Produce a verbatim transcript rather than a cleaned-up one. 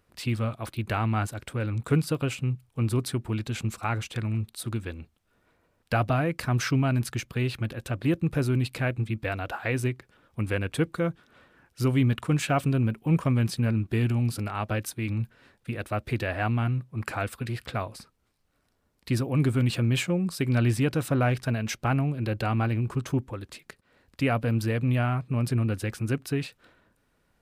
Perspektive auf die damals aktuellen künstlerischen und soziopolitischen Fragestellungen zu gewinnen. Dabei kam Schumann ins Gespräch mit etablierten Persönlichkeiten wie Bernhard Heisig und Werner Tübke sowie mit Kunstschaffenden mit unkonventionellen Bildungs- und Arbeitswegen wie etwa Peter Herrmann und Karl Friedrich Klaus. Diese ungewöhnliche Mischung signalisierte vielleicht eine Entspannung in der damaligen Kulturpolitik, die aber im selben Jahr neunzehnhundertsechsundsiebzig